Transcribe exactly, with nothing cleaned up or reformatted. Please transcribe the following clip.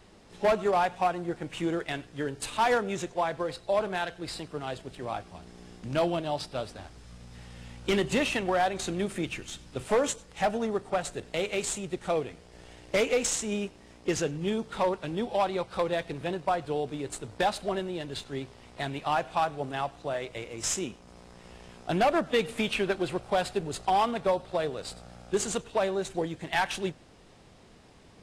Plug your iPod into your computer and your entire music library is automatically synchronized with your iPod. No one else does that. In addition, we're adding some new features. The first, heavily requested, A A C decoding. A A C is a new, code, a new audio codec invented by Dolby. It's the best one in the industry, and the iPod will now play A A C. Another big feature that was requested was on-the-go playlist. This is a playlist where you can actually